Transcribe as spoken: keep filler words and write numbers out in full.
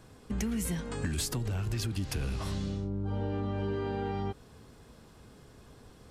douze. Le standard des auditeurs.